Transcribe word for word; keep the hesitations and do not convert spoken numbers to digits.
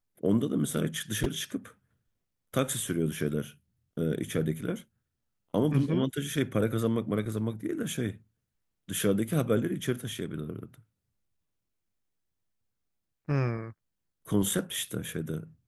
Onda da mesela dışarı çıkıp taksi sürüyordu şeyler, e, içeridekiler. Ama Hı bunun hı. avantajı şey, para kazanmak, para kazanmak değil de şey, dışarıdaki haberleri içeri taşıyabilirlerdi. Hmm. Konsept işte şeyde.